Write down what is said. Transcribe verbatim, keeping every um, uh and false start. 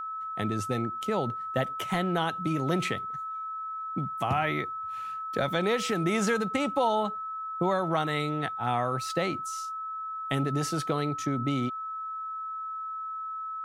and is then killed, that cannot be lynching. By definition, these are the people who are running our states. And this is going to be